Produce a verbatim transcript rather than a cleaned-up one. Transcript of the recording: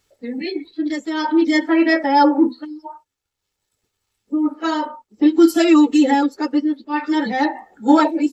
फिर भी जैसे आदमी जैसा ही रहता है, उसका बिल्कुल सही होगी है, उसका बिजनेस पार्टनर है, वो